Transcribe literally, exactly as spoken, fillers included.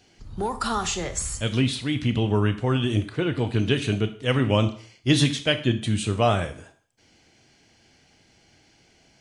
More cautious. At least three people were reported in critical condition, but everyone is expected to survive.